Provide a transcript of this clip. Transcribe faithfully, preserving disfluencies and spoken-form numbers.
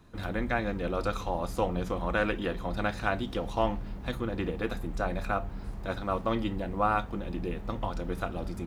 ปัญหาเรื่องการเงินเดี๋ยวเราจะขอส่งในส่วนของรายละเอียดของธนาคารที่เกี่ยวข้องให้คุณอดิเดชได้ตัดสินใจนะครับแต่ทางเราต้องยืนยันว่าคุณอดิเดชต้องออกจากบริษัทเราจริงๆ